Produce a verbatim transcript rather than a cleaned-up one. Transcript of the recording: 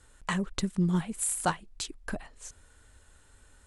Out of my sight, you curse.